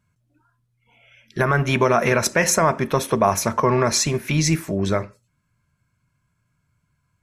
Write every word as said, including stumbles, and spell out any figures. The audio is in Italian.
La mandibola era spessa ma piuttosto bassa, con una sinfisi fusa.